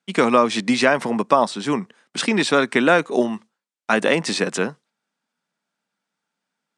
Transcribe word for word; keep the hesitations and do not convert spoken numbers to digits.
Pico-horloges die zijn voor een bepaald seizoen. Misschien is het wel een keer leuk om uiteen te zetten